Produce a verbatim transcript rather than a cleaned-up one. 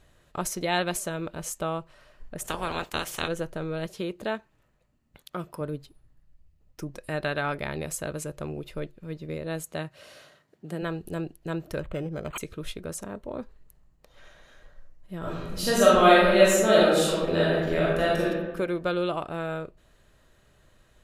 azt, hogy elveszem ezt a, ezt a harmatta a szervezetemből egy hétre, akkor úgy tud erre reagálni a szervezetem úgy, hogy, hogy vérez, de, de nem, nem, nem történik meg a ciklus igazából. Ja. És ez a baj, hogy ez nagyon sok mindenki ad, tehát hogy körülbelül a, a